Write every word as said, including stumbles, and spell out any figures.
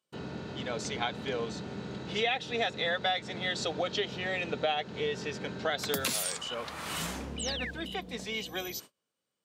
you know, see how it feels. He actually has airbags in here, so what you're hearing in the back is his compressor. All right, so yeah, the three fifty Z is really